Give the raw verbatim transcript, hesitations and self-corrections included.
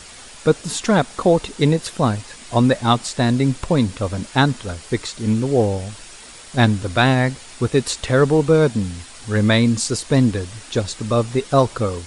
but the strap caught in its flight on the outstanding point of an antler fixed in the wall, and the bag, with its terrible burden, remained suspended just above the alcove